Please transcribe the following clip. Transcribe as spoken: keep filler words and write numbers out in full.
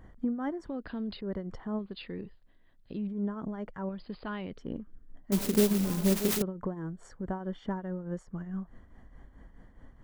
You might as well come to it and tell the truth, that you do not like our society. And she gave him a wicked little glance, without a shadow of a smile.